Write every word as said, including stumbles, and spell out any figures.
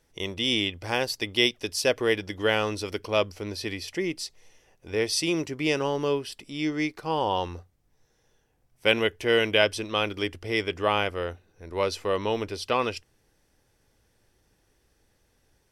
Indeed, past the gate that separated the grounds of the club from the city streets, there seemed to be an almost eerie calm. Fenwick turned absent-mindedly to pay the driver, and was for a moment astonished.